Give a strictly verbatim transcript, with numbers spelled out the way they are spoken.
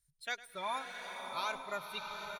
शिक्षकों और प्रशिक्षक